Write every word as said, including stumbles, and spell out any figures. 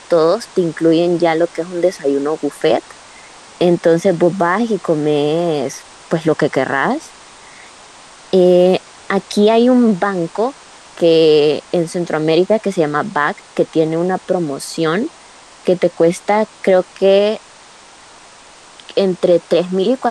todos te incluyen ya lo que es un desayuno buffet. Entonces vos vas y comes pues lo que querrás. Eh, aquí hay un banco que en Centroamérica que se llama B A C, que tiene una promoción que te cuesta creo que entre tres mil y